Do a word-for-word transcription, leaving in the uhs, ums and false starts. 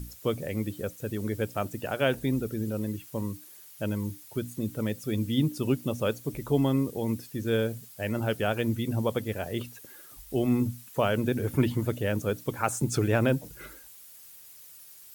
Salzburg eigentlich erst seit ich ungefähr zwanzig Jahre alt bin. Da bin ich dann nämlich von einem kurzen Intermezzo in Wien zurück nach Salzburg gekommen und diese eineinhalb Jahre in Wien haben aber gereicht, um vor allem den öffentlichen Verkehr in Salzburg hassen zu lernen.